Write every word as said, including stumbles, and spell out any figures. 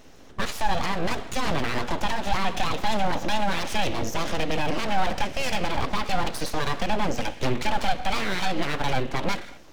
نحصل الآن مجانا على كتالوج آيكا ألفين واثنين وعشرين الزاخر بالألوان والكثير من الأثاث والإكسسوارات المنزلية. يمكنك الاطلاع علينا عبر الإنترنت